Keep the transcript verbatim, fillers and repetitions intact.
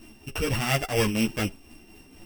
we could have our main front